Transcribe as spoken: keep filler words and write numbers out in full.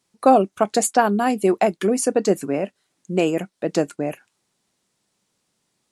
Gol Protestannaidd yw Eglwys y Bedyddwyr neu'r Bedyddwyr.